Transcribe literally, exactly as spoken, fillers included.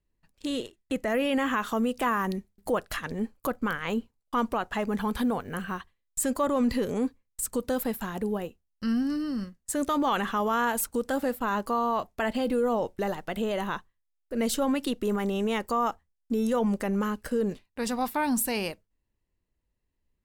ที่อิตาลีนะคะเขามีการกวดขันกฎหมายความปลอดภัยบนท้องถนนนะคะซึ่งก็รวมถึงสกูตเตอร์ไฟฟ้าด้วยอืมซึ่งต้องบอกนะคะว่าสกูตเตอร์ไฟฟ้าก็ประเทศยุโรปหลายๆประเทศนะคะในช่วงไม่กี่ปีมานี้เนี่ยก็นิยมกันมากขึ้นโดยเฉพาะฝรั่งเศส